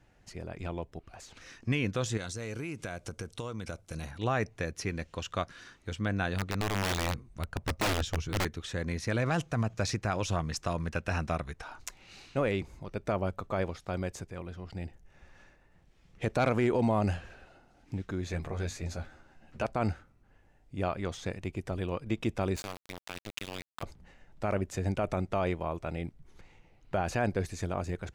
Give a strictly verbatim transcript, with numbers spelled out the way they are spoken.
siellä ihan loppupäässä. Niin, tosiaan se ei riitä, että te toimitatte ne laitteet sinne, koska jos mennään johonkin normaaliin vaikkapa teollisuusyritykseen, niin siellä ei välttämättä sitä osaamista ole, mitä tähän tarvitaan. No ei, otetaan vaikka kaivos- tai metsäteollisuus, niin he tarvitsevat oman nykyisen prosessinsa datan, ja jos se digitali- digitalisaatio tai digiloikka tarvitsee sen datan taivaalta, niin pääsääntöisesti siellä asiakas